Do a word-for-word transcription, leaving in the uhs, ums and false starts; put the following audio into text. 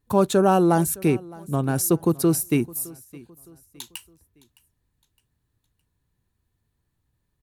cultural landscape nọ na Sokoto steeti.